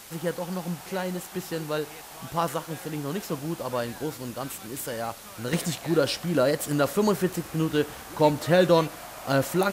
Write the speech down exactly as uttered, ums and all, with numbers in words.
ja doch noch ein kleines bisschen, weil ein paar Sachen finde ich noch nicht so gut, aber im Großen und Ganzen ist er ja ein richtig guter Spieler. Jetzt in der fünfundvierzigsten Minute kommt Heldon, äh, Flanke